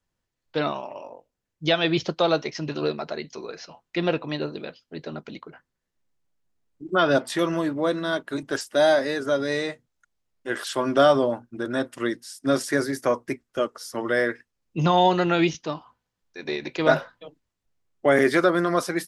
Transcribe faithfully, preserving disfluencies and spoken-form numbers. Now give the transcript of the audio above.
pero ya me he visto toda la acción de Duro de Matar y todo eso. ¿Qué me recomiendas de ver ahorita una película? Una de acción muy buena que ahorita está es la de El Soldado de Netflix. No sé si has visto TikTok sobre él. No, no, no he visto. ¿De, de, de qué Ah, va? Pues yo también nomás he visto